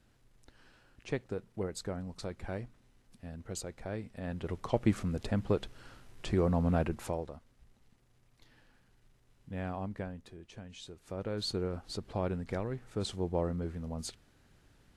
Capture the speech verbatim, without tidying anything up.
Check that where it's going looks okay and press OK, and it'll copy from the template to your nominated folder. Now I'm going to change the photos that are supplied in the gallery, first of all by removing the ones